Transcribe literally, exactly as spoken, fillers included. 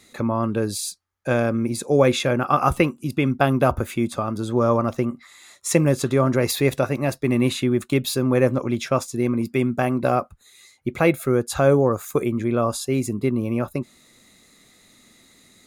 commanders. Um, he's always shown. I, I think he's been banged up a few times as well, and I think similar to DeAndre Swift, I think that's been an issue with Gibson where they've not really trusted him, and he's been banged up. He played through a toe or a foot injury last season, didn't he? And he, I think